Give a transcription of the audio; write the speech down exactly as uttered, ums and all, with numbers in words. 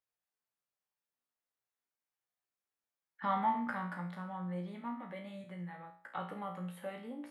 Tamam kankam tamam vereyim ama beni iyi dinle bak. Adım adım söyleyeyim.